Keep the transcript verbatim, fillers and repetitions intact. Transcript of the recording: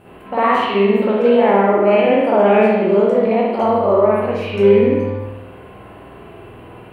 Passion for clear, vibrant colors reveals the depth of our affection.